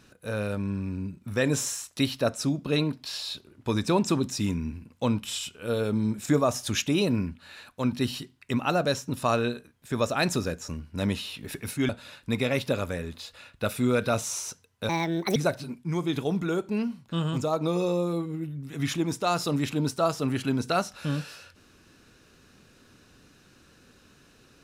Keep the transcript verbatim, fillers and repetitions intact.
ähm, wenn es dich dazu bringt, Position zu beziehen und ähm, für was zu stehen und dich im allerbesten Fall für was einzusetzen, nämlich für eine gerechtere Welt, dafür, dass Ähm, also wie gesagt, nur wild rumblöken mhm. und sagen, oh, wie schlimm ist das und wie schlimm ist das und wie schlimm ist das. Mhm.